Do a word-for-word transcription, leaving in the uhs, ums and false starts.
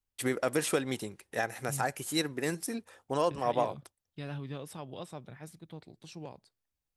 مش بيبقى فيرتشوال ميتنج، يعني احنا مم. ساعات كتير بننزل ونقعد في مع الحقيقة. بعض. يا لهوي، ده اصعب واصعب، ده انا حاسس ان كنتوا هتلطشوا بعض.